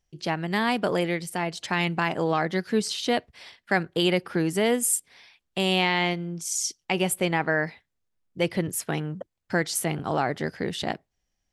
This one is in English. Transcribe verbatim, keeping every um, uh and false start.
Gemini, but later decided to try and buy a larger cruise ship from Ada Cruises. And I guess they never, they couldn't swing purchasing a larger cruise ship.